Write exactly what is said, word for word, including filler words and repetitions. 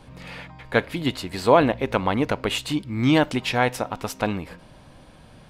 Как видите, визуально эта монета почти не отличается от остальных.